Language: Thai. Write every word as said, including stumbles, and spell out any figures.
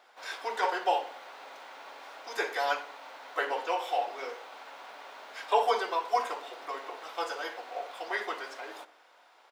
คุณกลับไปบอกผู้จัดการไปบอกเจ้าของเลยเขาควรจะมาพูดกับผมโดยตรงถ้าเขาจะไล่ผมออกเขาไม่ควรจะใช้